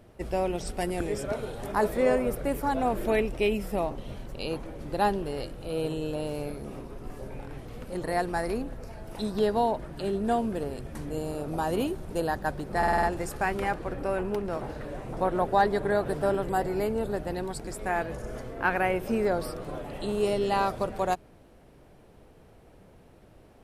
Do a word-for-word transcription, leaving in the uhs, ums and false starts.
De todos los españoles. Alfredo Di Stéfano fue el que hizo eh, grande el, eh, el Real Madrid y llevó el nombre de Madrid, de la capital de España, por todo el mundo, por lo cual yo creo que todos los madrileños le tenemos que estar agradecidos. Y en la corporación